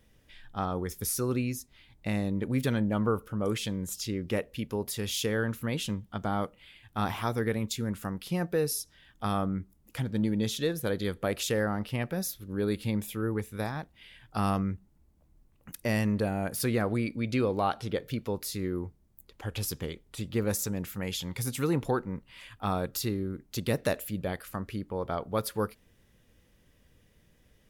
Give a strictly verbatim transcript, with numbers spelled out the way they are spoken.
uh, with facilities. And we've done a number of promotions to get people to share information about uh, how they're getting to and from campus, um, kind of the new initiatives. That idea of bike share on campus really came through with that. Um, and uh, so, yeah, we, we do a lot to get people to participate, to give us some information, because it's really important uh, to to get that feedback from people about what's working.